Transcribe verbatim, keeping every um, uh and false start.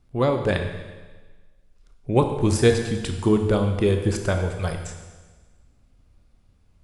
Well then, what possessed you to go down there this time of night?